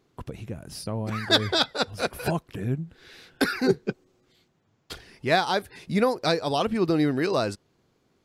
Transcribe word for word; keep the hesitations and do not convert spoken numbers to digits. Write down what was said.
But he got so angry. I was like, fuck, dude. Yeah, I've, you know, I, a lot of people don't even realize